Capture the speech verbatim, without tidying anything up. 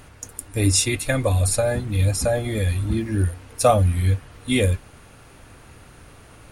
北齐天保三年三月一日葬于邺。